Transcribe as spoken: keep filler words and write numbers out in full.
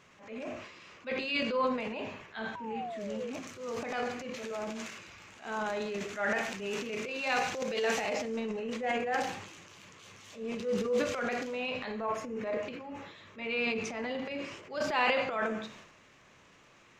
हैं, बट ये दो मैंने आपके लिए चुनी है। तो फटाफट से चलो हम आ, ये प्रोडक्ट देख लेते हैं। ये आपको बेला फैशन में मिल जाएगा। ये जो जो भी प्रोडक्ट मैं अनबॉक्सिंग करती हूँ मेरे चैनल पे, वो सारे प्रोडक्ट